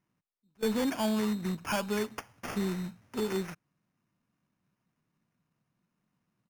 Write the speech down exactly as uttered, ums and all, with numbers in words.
given only the public to, it is